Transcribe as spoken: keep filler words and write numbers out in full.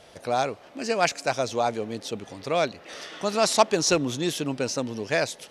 É claro, mas eu acho que está razoavelmente sob controle. Quando nós só pensamos nisso e não pensamos no resto,